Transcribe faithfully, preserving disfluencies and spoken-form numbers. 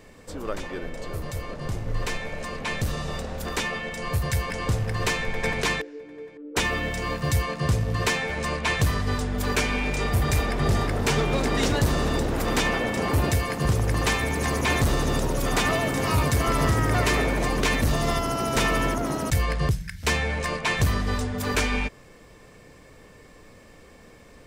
See what I can get into.